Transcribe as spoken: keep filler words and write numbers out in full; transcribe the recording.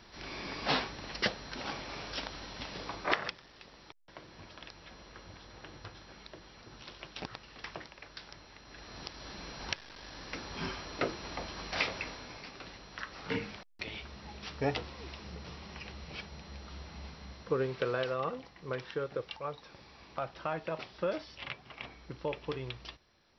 Okay. Putting the leather on, make sure the front are tied up first before putting